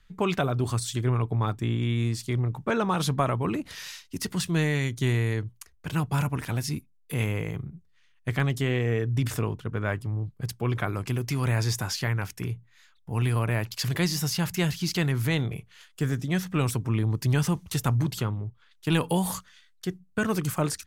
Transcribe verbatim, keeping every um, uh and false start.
Πολύ ταλαντούχα στο συγκεκριμένο κομμάτι η συγκεκριμένη κοπέλα, μου άρεσε πάρα πολύ. Γιατί όπως είμαι και περνάω πάρα πολύ καλά, έτσι, ε, έκανε και deep throat, ρε παιδάκι μου, έτσι πολύ καλό. Και λέω τι ωραία ζεστασιά είναι αυτή. Πολύ ωραία. Και ξαφνικά η ζεστασιά αυτή αρχίζει και ανεβαίνει. Και δεν τη νιώθω πλέον στο πουλί μου, τη νιώθω και στα μπούτια μου. Και λέω, όχ, και παίρνω το κεφάλι της και